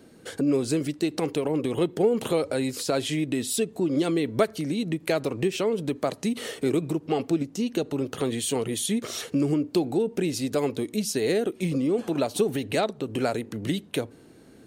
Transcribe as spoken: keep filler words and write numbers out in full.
Nos invités tenteront de répondre. Il s'agit de Sékou Niamé Bakili du cadre d'échange de partis et regroupements politiques pour une transition réussie. Nuhun Togo, président de I C R, Union pour la sauvegarde de la République.